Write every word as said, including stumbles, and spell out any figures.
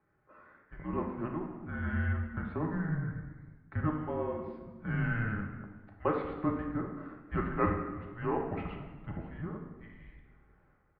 Hola, Mariano. Eh, pensaba que, que eras más, eh, más estática y al final estudiaba, pues eso, teología